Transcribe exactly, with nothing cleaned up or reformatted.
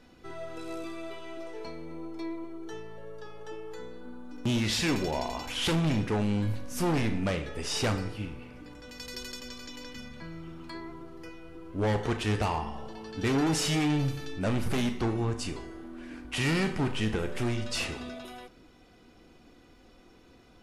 你是我生命中最美的相遇。我不知道流星能飞多久，值不值得追求。